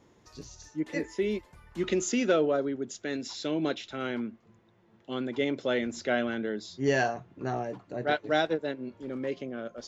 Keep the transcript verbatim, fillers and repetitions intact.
Just you can it, see you can see though why we would spend so much time on the gameplay in Skylanders. Yeah, no, I, I Ra rather than you know making a, a